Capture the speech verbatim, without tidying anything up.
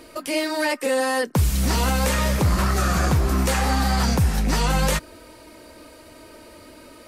broken record.